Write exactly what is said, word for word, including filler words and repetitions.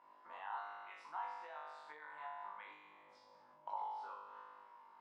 Man, it's nice to have a spare hand for maintenance. Also,